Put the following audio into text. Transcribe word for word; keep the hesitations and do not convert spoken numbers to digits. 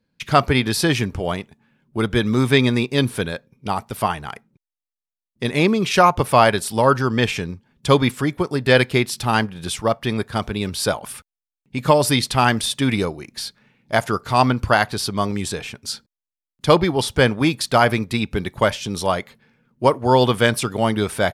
company decision point would have been moving in the infinite, not the finite. In aiming Shopify at its larger mission, Toby frequently dedicates time to disrupting the company himself. He calls these times studio weeks, after a common practice among musicians. Toby will spend weeks diving deep into questions like, what world events are going to affect